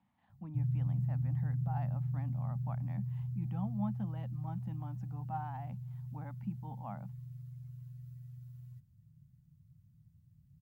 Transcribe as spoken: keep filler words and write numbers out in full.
when your feelings have been hurt by a friend or a partner. You don't want to let months and months go by where people are